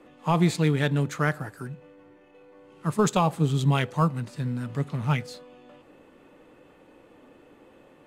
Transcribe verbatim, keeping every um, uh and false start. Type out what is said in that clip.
Obviously, we had no track record. Our first office was my apartment in uh, Brooklyn Heights.